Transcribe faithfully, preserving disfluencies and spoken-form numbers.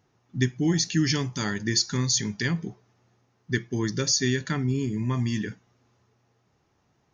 Depois que o jantar, descanse um tempo. Depois da ceia, caminhe uma milha.